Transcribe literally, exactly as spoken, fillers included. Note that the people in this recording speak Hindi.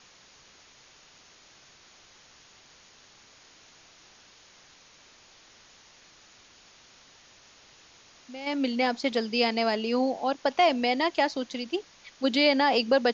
मैं मिलने आपसे जल्दी आने वाली हूँ। और पता है मैं ना क्या सोच रही थी, मुझे ना एक बार